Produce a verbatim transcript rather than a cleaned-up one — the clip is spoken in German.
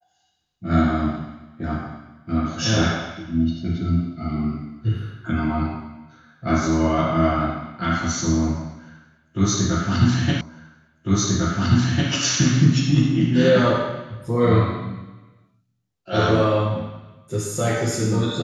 Äh, ja, äh, Ja. Recherche für mich täte. Ähm, Mhm. genau. Also, äh, einfach so lustiger Funfact lustiger Funfact irgendwie. Ja, voll. Ähm, ähm Aber das zeigt, dass die Leute